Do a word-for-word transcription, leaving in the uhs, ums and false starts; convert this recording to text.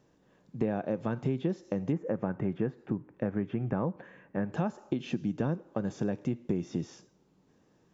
There are advantages and disadvantages to averaging down, and thus it should be done on a selective basis.